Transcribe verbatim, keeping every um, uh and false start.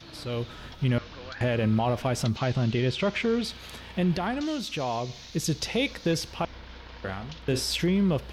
So, you know, go ahead and modify some Python data structures. And Dynamo's job is to take this Python program, this stream of